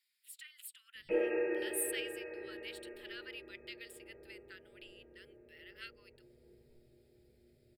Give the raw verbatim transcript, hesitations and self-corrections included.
Textile ಸ್ಟೋರಲ್ಲಿ plus size ಇದ್ದು ಅದೆಷ್ಟು ಥರಾವರಿ ಬಟ್ಟೆಗಳು ಸಿಗತ್ವೆ ಅಂತ ನೋಡಿ ನಂಗೆ ಬೆರಗಾಗೋಯ್ತು.